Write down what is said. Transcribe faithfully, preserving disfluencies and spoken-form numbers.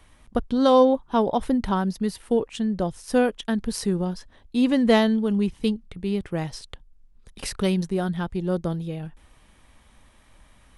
But lo, how oftentimes misfortune doth search and pursue us, even then when we think to be at rest, exclaims the unhappy Laudonnière.